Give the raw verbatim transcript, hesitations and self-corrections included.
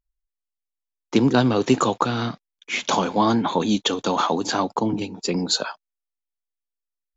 點解某啲國家如台灣可以做到口罩供應正常